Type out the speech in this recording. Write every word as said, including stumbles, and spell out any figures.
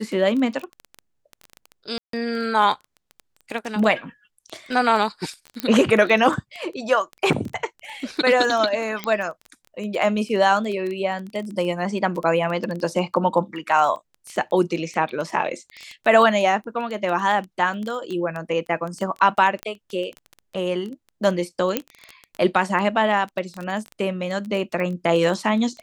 Ciudad y Metro? No, creo que no. Bueno. No, no, no. Creo que no. Y yo. Pero no, eh, bueno, en mi ciudad donde yo vivía antes, donde yo nací, tampoco había metro, entonces es como complicado utilizarlo, ¿sabes? Pero bueno, ya después como que te vas adaptando y bueno, te, te aconsejo, aparte que él, donde estoy, el pasaje para personas de menos de treinta y dos años